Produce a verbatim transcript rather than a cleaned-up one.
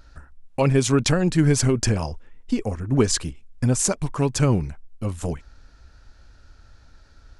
On his return to his hotel, he ordered whiskey in a sepulchral tone of voice.